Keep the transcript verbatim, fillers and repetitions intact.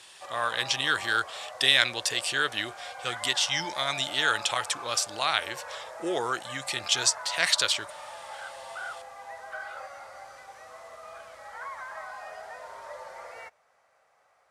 our engineer here, Dan, will take care of you. He'll get you on the air and talk to us live, or you can just text us your